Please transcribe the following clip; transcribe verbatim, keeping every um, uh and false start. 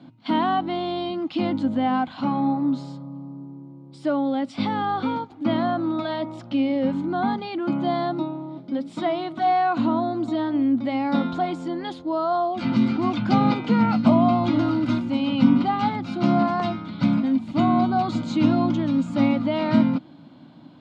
having kids without homes. So let's help them, let's give money to them. Let's save their homes and their place in this world. We'll conquer all who think that it's right, and for those children say they're